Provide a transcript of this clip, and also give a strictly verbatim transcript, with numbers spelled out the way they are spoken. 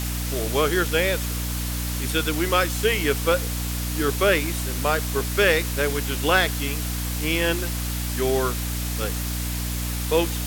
for? Well, here's the answer. He said that we might see your, fa your face and might perfect that which is lacking in your faith. Folks,